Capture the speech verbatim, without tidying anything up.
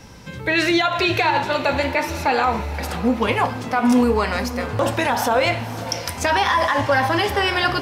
Pero si ya pica, solo te acercas salado. Está muy bueno. Está muy bueno este. Oh, espera, ¿sabe? ¿Sabe al, al corazón este de melocotón?